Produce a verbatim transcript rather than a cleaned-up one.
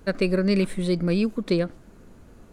Intégrez les fusées de mailles ou côté. Hein.